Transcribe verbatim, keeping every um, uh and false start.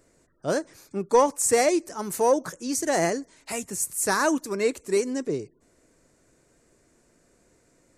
Und Gott sagt am Volk Israel, hey, das Zelt, wo ich drinnen bin,